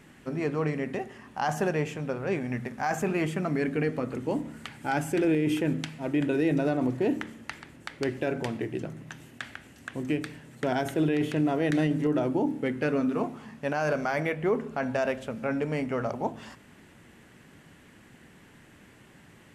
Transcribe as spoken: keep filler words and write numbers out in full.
வந்து எதோட unit ஆக்சலரேஷன்றதோட unit. Acceleration நம்ம ஏற்கனவே பார்த்துருக்கோம். ஆக்சலரேஷன் அப்படின்றது என்னதான் நமக்கு வெக்டர் குவான்டிட்டி தான். ஓகே, ஸோ ஆக்சலரேஷன்னாவே என்ன இன்க்ளூட் ஆகும், வெக்டர் வந்துடும். ஏன்னா அதில் மேக்னிடியூட் அண்ட் டைரக்ஷன் ரெண்டுமே இன்க்ளூட் ஆகும்.